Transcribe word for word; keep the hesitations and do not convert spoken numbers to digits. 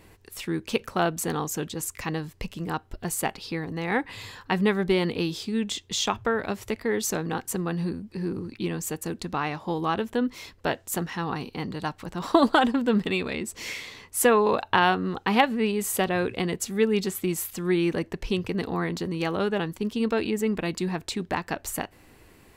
through kit clubs and also just kind of picking up a set here and there. I've never been a huge shopper of thickers, so I'm not someone who, who, you know, sets out to buy a whole lot of them, but somehow I ended up with a whole lot of them anyways. So um, I have these set out, and it's really just these three, like the pink and the orange and the yellow, that I'm thinking about using, but I do have two backup sets.